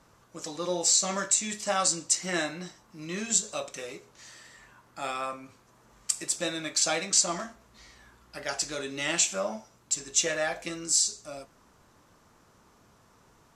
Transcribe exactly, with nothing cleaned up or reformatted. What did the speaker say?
with a little summer two thousand ten news update. Um, it's been an exciting summer. I got to go to Nashville to the Chet Atkins uh,